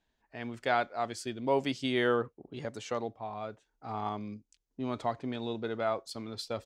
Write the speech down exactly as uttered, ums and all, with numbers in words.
And we've got, obviously, the Movi here. We have the shuttle pod. Um, you want to talk to me a little bit about some of the stuff